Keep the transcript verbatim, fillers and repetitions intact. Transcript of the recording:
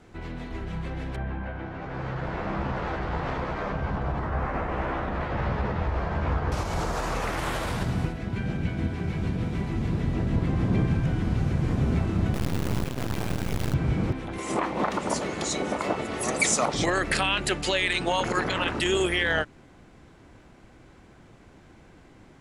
We're contemplating what we're gonna do here.